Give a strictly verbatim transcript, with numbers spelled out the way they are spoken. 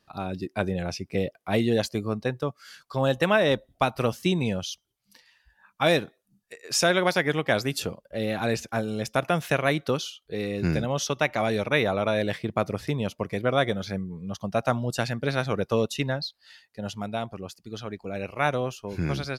a, a dinero. Así que ahí yo ya estoy contento. Con el tema de patrocinios. A ver, ¿sabes lo que pasa? Que es lo que has dicho. Eh, al, al estar tan cerraditos, eh, mm. tenemos sota de caballo rey a la hora de elegir patrocinios, porque es verdad que nos, nos contactan muchas empresas, sobre todo chinas, que nos mandan pues, los típicos auriculares raros o mm. cosas